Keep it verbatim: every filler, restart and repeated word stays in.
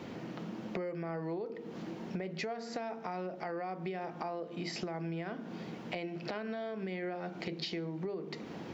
Burma Road, Madrasah Al Arabiah Al Islamiyah, and Tanah Merah Kechil Road.